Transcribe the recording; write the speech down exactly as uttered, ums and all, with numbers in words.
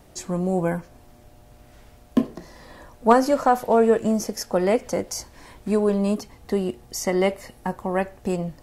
remover. Once you have all your insects collected, you will need to select a correct pin.